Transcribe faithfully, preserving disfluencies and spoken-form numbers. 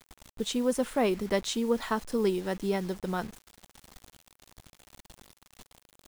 but she was afraid that she would have to leave at the end of the month.